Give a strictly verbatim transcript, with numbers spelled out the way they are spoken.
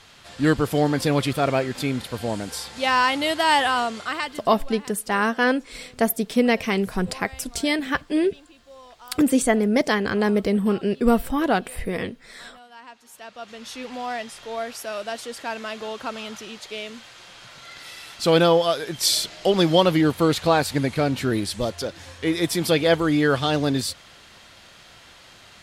your performance and what you thought about your team's performance. Yeah, I knew that um I had to. Oft liegt es daran, dass die Kinder keinen Kontakt zu Tieren hatten und sich dann im Miteinander mit den Hunden überfordert fühlen. So I know uh, it's only one of your first classic in the countries, but uh, it, it seems like every year Highland is